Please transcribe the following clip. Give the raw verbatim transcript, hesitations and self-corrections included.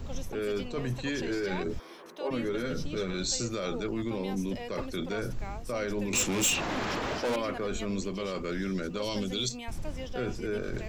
e, tabii ki e, ona göre e, sizler de uygun olduğu takdirde dahil olursunuz. Falan arkadaşlarımızla beraber yürümeye devam ederiz. Evet, e,